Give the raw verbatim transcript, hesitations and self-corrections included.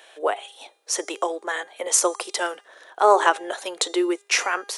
"Way," said the old man in a sulky tone. "I'll have nothing to do with tramps.